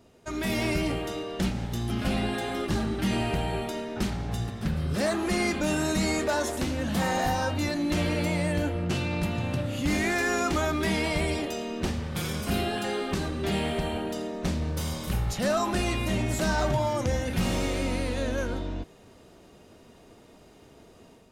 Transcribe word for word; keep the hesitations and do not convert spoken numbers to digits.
Let me believe I still have you near. Humor me. Tell me things I wanna hear.